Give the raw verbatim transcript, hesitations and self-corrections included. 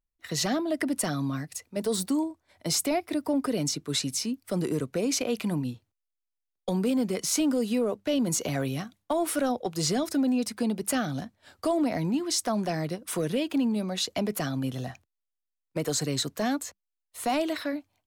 Gezamenlijke betaalmarkt met als doel een sterkere concurrentiepositie van de Europese economie. Om binnen de Single Euro Payments Area overal op dezelfde manier te kunnen betalen, komen er nieuwe standaarden voor rekeningnummers en betaalmiddelen. Met als resultaat veiliger